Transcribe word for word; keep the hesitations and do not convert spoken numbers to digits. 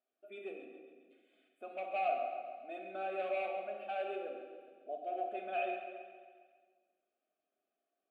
في ذهنه، ثم قال مما يراه من حالهم وطرق معي